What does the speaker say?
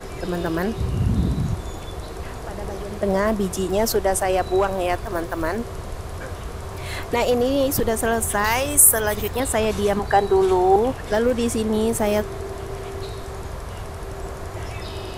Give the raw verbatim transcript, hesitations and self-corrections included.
teman-teman. Pada bagian tengah bijinya sudah saya buang ya teman-teman. Nah, ini sudah selesai. Selanjutnya saya diamkan dulu. Lalu di sini saya